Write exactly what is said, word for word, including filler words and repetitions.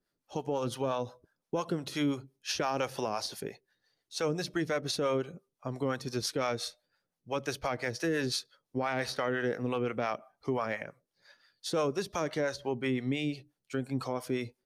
Hope all is well. Welcome to Shot of Philosophy. So in this brief episode, I'm going to discuss what this podcast is, why I started it, and a little bit about who I am. So this podcast will be me drinking coffee,